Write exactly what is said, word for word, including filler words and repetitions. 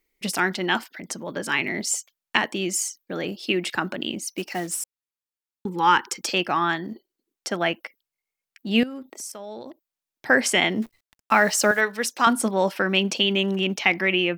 just aren't enough principal designers at these really huge companies, because a lot to take on to, like, you, the sole person, are sort of responsible for maintaining the integrity of